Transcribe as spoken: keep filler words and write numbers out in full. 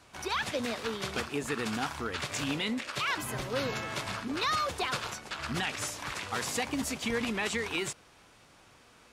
Definitely. But is it enough for a demon? Absolutely. No doubt. Nice. Our second security measure is